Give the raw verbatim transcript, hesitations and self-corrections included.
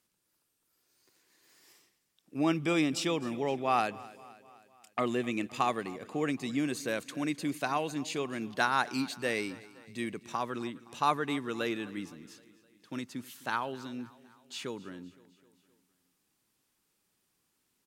One billion children worldwide are living in poverty. According to UNICEF, twenty-two thousand children die each day due to poverty, poverty-related reasons. twenty-two thousand children